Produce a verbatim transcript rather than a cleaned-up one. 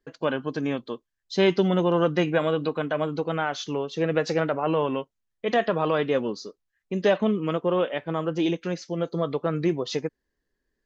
করে প্রতিনিয়ত। সেই তো মনে করো ওরা দেখবে আমাদের দোকানটা, আমাদের দোকানে আসলো, সেখানে বেচা কেনাটা ভালো হলো। এটা একটা ভালো আইডিয়া বলছো। কিন্তু এখন মনে করো এখন আমরা যে ইলেকট্রনিক্স পণ্য তোমার দোকান দিব, সেক্ষেত্রে